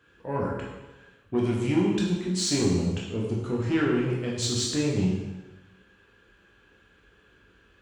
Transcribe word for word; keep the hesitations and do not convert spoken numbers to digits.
art, with a view to the concealment of the cohering and sustaining